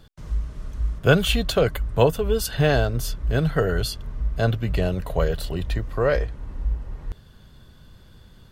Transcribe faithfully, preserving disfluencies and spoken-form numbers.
Then she took both of his hands in hers and began quietly to pray.